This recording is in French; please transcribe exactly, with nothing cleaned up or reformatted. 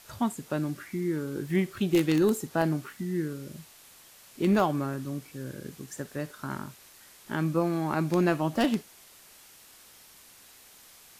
c'est pas non plus, euh, vu le prix des vélos, c'est pas non plus euh, énorme, donc euh, donc ça peut être un, un bon un bon avantage.